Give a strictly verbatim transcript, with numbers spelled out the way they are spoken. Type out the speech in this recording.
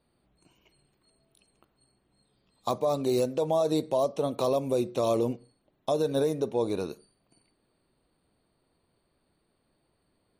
அப்போ அங்கே எந்த மாதிரி பாத்திரம் கலம் வைத்தாலும் அது நிறைந்து போகிறது.